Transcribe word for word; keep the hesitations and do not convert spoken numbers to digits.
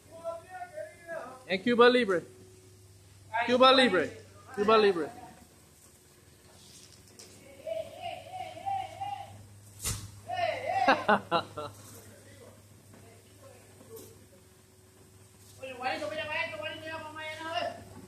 En Cuba Libre. Cuba Libre. Cuba Libre. Oye, Juanito, mira para esto, Juanito, mira para allá,